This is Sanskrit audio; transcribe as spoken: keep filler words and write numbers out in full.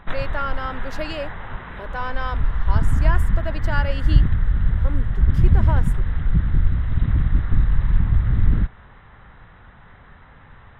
विक्रेतानां विषये मतानां हास्यास्पदविचारैः अहं दुःखितः अस्मि।